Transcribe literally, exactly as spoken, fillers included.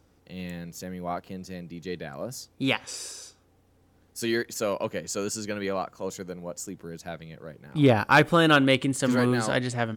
and Sammy Watkins and D J Dallas. Yes. So you're so okay. So this is going to be a lot closer than what Sleeper is having it right now. Yeah, I plan on making some moves. Right now, I just haven't